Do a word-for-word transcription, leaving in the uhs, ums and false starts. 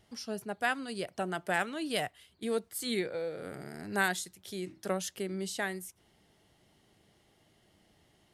Щось, напевно, є. Та, напевно, є. І от ці е, наші такі трошки міщанські